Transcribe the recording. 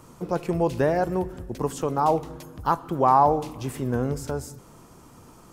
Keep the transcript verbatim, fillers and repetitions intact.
Para que o moderno, o profissional atual de finanças